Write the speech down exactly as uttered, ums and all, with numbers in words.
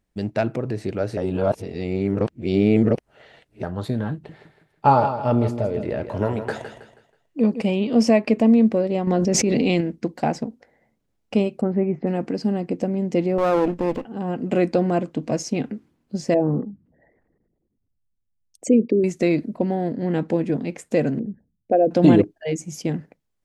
mental, por decirlo así, ahí lo hace de imbro, imbro, emocional, a, a mi estabilidad económica. Ok, o sea que también podríamos decir en tu caso que conseguiste una persona que también te llevó a volver a retomar tu pasión. O sea, sí, tuviste como un apoyo externo para tomar Sí, esta decisión.